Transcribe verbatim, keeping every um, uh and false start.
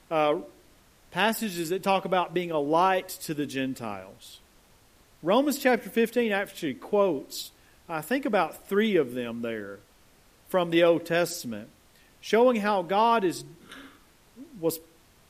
uh, passages that talk about being a light to the Gentiles. Romans chapter fifteen actually quotes, I think, about three of them there from the Old Testament, showing how God is was